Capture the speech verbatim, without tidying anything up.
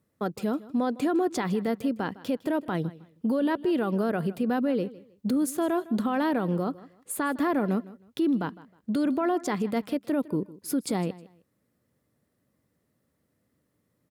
ମଧ୍ୟ ମଧ୍ୟମ ଚାହିଦା ଥିବା କ୍ଷେତ୍ର ପାଇଁ ଗୋଲାପୀ ରଙ୍ଗ ରହିଥିବା ବେଳେ ଧୂସର ଧଳା ରଙ୍ଗ ସାଧାରଣ କିମ୍ବା ଦୁର୍ବଳ ଚାହିଦା କ୍ଷେତ୍ରକୁ ସୂଚାଏ।